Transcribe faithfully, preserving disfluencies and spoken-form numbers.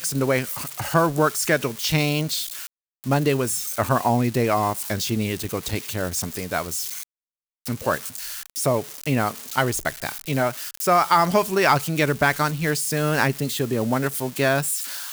and the way her work schedule changed, Monday was her only day off, and she needed to go take care of something that was important. So, you know, I respect that, you know. So um, hopefully I can get her back on here soon. I think she'll be a wonderful guest.